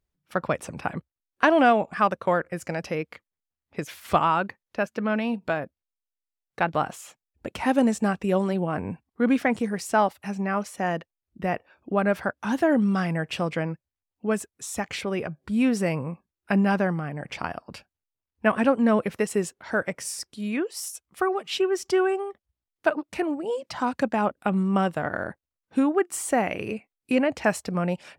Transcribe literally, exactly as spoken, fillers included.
for quite some time. I don't know how the court is going to take his fog testimony, but God bless. But Kevin is not the only one. Ruby Franke herself has now said that one of her other minor children was sexually abusing another minor child. Now, I don't know if this is her excuse for what she was doing, but can we talk about a mother who would say in a testimony